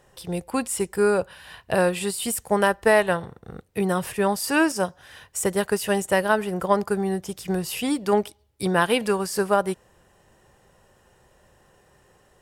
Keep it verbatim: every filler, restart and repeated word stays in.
qui m'écoutent, c'est que euh, je suis ce qu'on appelle une influenceuse, c'est-à-dire que sur Instagram, j'ai une grande communauté qui me suit, donc il m'arrive de recevoir des